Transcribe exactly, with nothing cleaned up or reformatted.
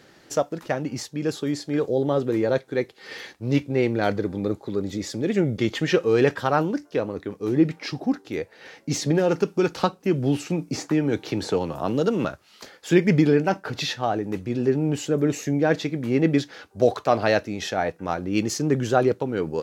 hesapları kendi ismiyle soy ismiyle olmaz, böyle yarak kürek nickname'lerdir bunların kullanıcı isimleri. Çünkü geçmişe öyle karanlık ki, aman akıyorum, öyle bir çukur ki ismini aratıp böyle tak diye bulsun istemiyor kimse onu, anladın mı? Sürekli birilerinden kaçış halinde, birilerinin üstüne böyle sünger çekip yeni bir boktan hayat inşa etme halinde. Yenisini de güzel yapamıyor bu